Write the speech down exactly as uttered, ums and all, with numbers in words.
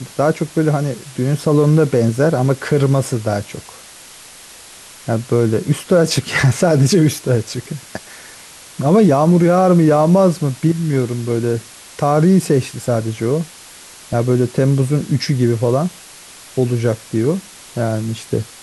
Daha çok böyle hani düğün salonuna benzer ama kırması daha çok. Yani böyle üstü açık yani sadece üstü açık. Ama yağmur yağar mı yağmaz mı bilmiyorum böyle. Tarihi seçti sadece o. Ya böyle Temmuz'un üçü gibi falan olacak diyor. Yani işte